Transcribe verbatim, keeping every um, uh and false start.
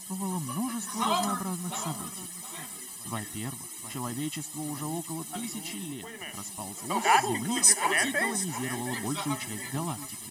сопутствовало множество разнообразных событий. Во-первых, человечество уже около тысячи лет расползлось с Земли и колонизировало большую часть галактики.